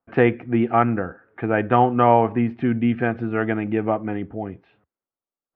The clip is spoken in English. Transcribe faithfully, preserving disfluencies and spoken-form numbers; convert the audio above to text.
take the under because I don't know if these two defenses are going to give up many points.